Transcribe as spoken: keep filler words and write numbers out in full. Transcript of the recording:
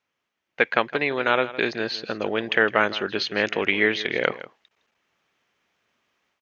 The company went out of business and the wind turbines were dismantled years ago.